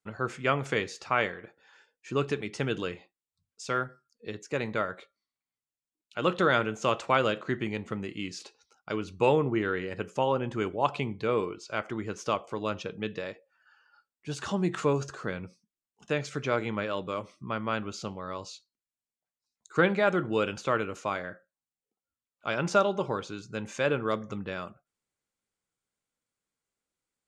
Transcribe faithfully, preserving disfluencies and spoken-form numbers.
her young face tired. She looked at me timidly. Sir, it's getting dark. I looked around and saw twilight creeping in from the east. I was bone-weary and had fallen into a walking doze after we had stopped for lunch at midday. Just call me Kvothe, Krynn. Thanks for jogging my elbow. My mind was somewhere else. Krynn gathered wood and started a fire. I unsaddled the horses, then fed and rubbed them down.